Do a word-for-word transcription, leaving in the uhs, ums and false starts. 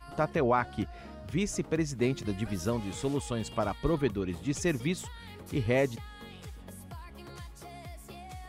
Tateuaki, vice-presidente da Divisão de Soluções para Provedores de Serviço e head